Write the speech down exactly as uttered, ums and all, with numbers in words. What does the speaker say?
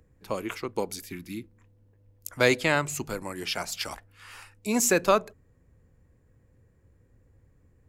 تاریخ شد، بابزی تری دی و یکی هم سوپر ماریو شصت و چهار. این سه تا